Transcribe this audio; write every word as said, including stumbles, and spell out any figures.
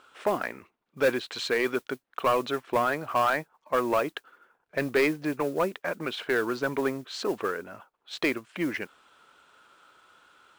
fine. That is to say that the clouds are flying high, are light, and bathed in a white atmosphere resembling silver in a state of fusion.